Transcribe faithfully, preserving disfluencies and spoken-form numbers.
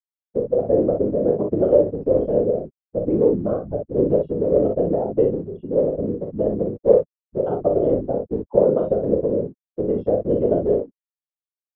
ולכן מתאים באמת רוצים לראות את זה השאלה. תבינו מה הטריגר שגורם לכם לאבד את זה, שגורם לכם להתעצבן ולצפות, ואף חברים תעשו כל מה שאתם יכולים, כדי שהטריגר הזה